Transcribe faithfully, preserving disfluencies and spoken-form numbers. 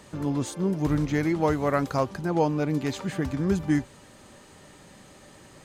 ulusunun Vurunçeri, Voyvoran halkına ve onların geçmiş ve günümüz büyük